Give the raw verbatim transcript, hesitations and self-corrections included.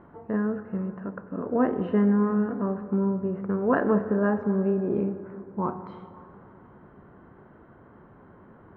What else can we talk about? What genre of movies? No, what was the last movie that you watched?